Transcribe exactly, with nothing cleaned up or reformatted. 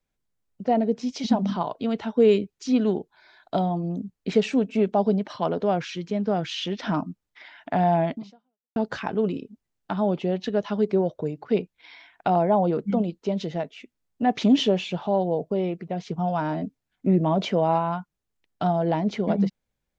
在那个机器上嗯。跑，因为它会记录，嗯，一些数据，包括你跑了多少时间、多少时长，呃，嗯。消耗卡路里，然后我觉得这个它会给我回馈，呃，让我有动嗯。力坚持下去。那平时的时候，我会比较喜欢玩羽毛球啊，呃，篮球啊这嗯。些。